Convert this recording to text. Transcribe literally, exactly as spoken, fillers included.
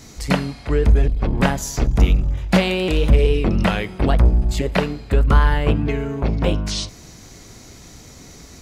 to prevent rusting. Hey, hey, Mark, what you think of my new mate?